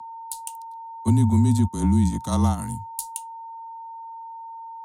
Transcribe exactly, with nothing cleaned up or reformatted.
onígun méjì pẹ̀lú ìyíká láàrin.